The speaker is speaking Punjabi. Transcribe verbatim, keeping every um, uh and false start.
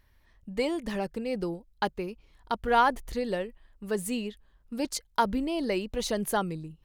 ਦਿਲ ਧੜਕਨੇ ਦੋ ਅਤੇ ਅਪਰਾਧ ਥ੍ਰਿਲਰ ਵਜ਼ੀਰ ਵਿੱਚ ਅਭਿਨੈ ਲਈ ਪ੍ਰਸ਼ੰਸਾ ਮਿਲੀ।